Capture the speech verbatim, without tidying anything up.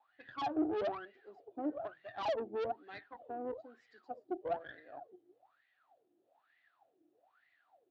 Howard is part of the Albemarle Micropolitan Statistical Area.